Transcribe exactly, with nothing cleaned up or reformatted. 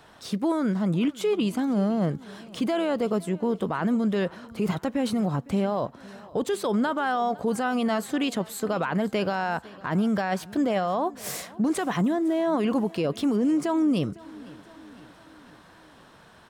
기본 한 일주일 이상은 기다려야 돼가지고 또 많은 분들 되게 답답해 하시는 것 같아요. 어쩔 수 없나 봐요. 고장이나 수리 접수가 많을 때가 아닌가 싶은데요. 문자 많이 왔네요. 읽어볼게요. 김은정님.